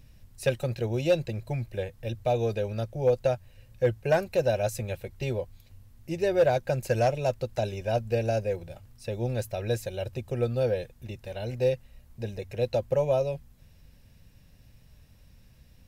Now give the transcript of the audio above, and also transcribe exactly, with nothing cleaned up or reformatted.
Si el contribuyente incumple el pago de una cuota, el plan quedará sin efectivo y deberá cancelar la totalidad de la deuda, según establece el artículo nueve, literal D, del decreto aprobado